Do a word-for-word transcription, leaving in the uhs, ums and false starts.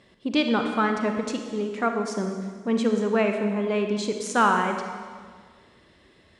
He did not find her particularly troublesome when she was away from her ladyship's side.